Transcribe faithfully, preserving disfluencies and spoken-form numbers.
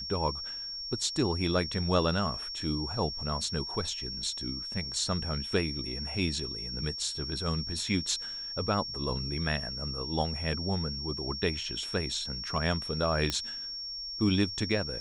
dog, but still he liked him well enough to help and ask no questions, to think sometimes vaguely and hazily in the midst of his own pursuits about the lonely man and the long-haired woman with audacious face and triumphant eyes who lived together